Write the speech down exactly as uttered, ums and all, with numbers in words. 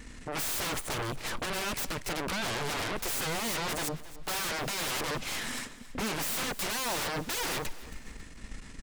It was so funny. When I expected a girl, you know, to say, hey, with his brown beard, and he was so tall and big.